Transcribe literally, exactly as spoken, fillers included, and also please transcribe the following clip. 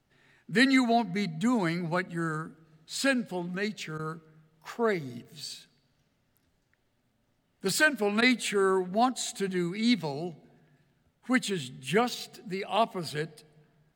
then you won't be doing what your sinful nature craves. The sinful nature wants to do evil, which is just the opposite